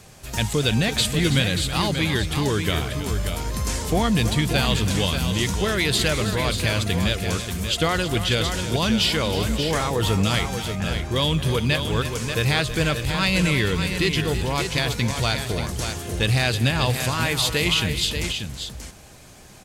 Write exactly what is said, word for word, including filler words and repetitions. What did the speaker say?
And for the next few minutes, I'll be your tour guide. Formed in two thousand one, the Aquarius seven Broadcasting Network started with just one show, four hours a night, and has grown to a network that has been a pioneer in the digital broadcasting platform that has now five stations.